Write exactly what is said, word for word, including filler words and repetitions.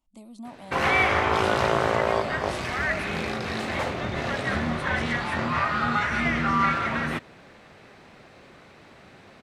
There was no end.